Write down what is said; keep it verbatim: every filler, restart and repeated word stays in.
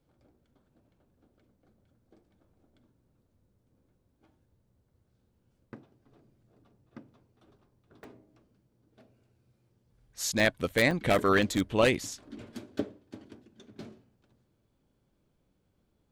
Snap the fan cover into place.